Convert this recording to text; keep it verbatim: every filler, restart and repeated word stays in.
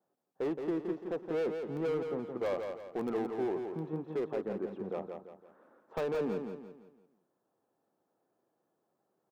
에이치에이치 스타스의 김여은 선수가 오늘 오후 숨진 채 발견됐습니다. 사인은